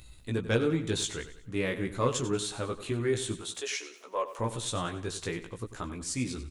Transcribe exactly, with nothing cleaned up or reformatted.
In the Bellary district, the agriculturists have a curious superstition about prophesying the state of a coming season.